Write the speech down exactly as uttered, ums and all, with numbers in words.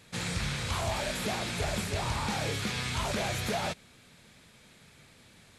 I accept this life. Understand.